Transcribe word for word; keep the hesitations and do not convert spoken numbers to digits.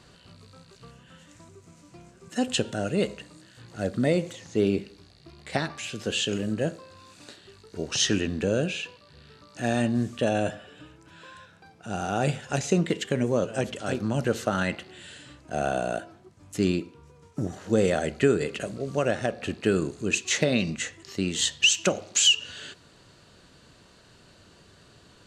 That's about it. I've made the caps of the cylinder, or cylinders, and uh, I, I think it's going to work. I, I modified uh, the way I do it. What I had to do was change these stops